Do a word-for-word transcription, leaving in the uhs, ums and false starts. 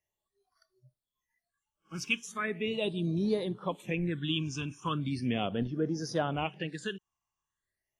Und es gibt zwei Bilder, die mir im Kopf hängen geblieben sind von diesem Jahr. Wenn ich über dieses Jahr nachdenke, es sind